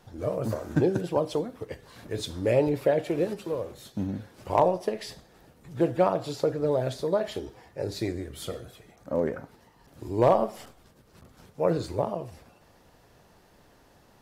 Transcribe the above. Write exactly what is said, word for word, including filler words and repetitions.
No, it's not news whatsoever. It's manufactured influence. Mm-hmm. Politics, good God, just look at the last election and see the absurdity. Oh, yeah. Love? What is love?